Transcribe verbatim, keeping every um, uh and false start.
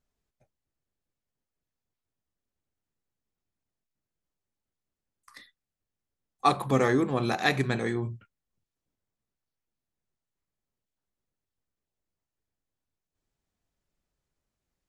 اكبر عيون ولا اجمل عيون؟